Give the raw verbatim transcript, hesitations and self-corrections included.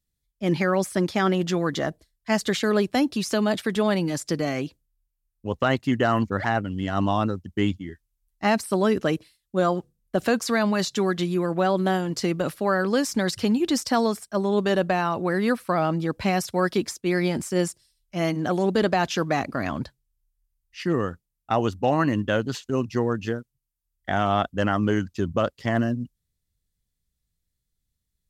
in Haralson County, Georgia. Pastor Shirley, thank you so much for joining us today. Well, thank you, Dawn, for having me. I'm honored to be here. Absolutely. Well, the folks around West Georgia you are well known to, but for our listeners, can you just tell us a little bit about where you're from, your past work experiences, and a little bit about your background? Sure. I was born in Douglasville, Georgia. Uh, then I moved to Buckhannon,